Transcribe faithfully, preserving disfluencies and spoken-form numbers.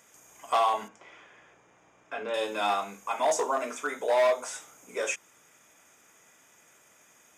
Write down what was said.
Um, and then um, I'm also running three blogs. You guys